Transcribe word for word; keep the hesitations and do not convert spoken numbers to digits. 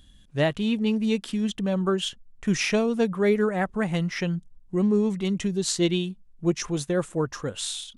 That evening the accused members, to show the greater apprehension, removed into the city, which was their fortress.